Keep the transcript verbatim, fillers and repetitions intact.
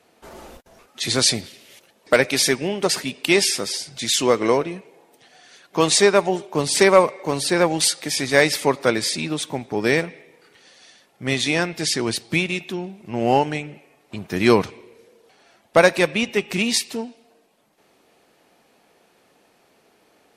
Diz assim: para que, segundo as riquezas de sua glória, conceda-vos, conceda, conceda-vos que sejais fortalecidos com poder, mediante seu Espírito no homem interior, para que habite Cristo